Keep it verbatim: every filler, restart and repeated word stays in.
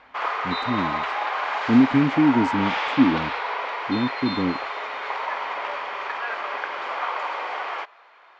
At times, when the country was not too rough, Locke would write